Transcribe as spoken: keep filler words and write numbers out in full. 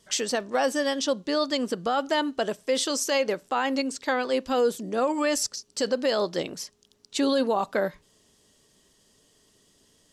Structures have residential buildings above them, but officials say their findings currently pose no risks to the buildings. Julie Walker.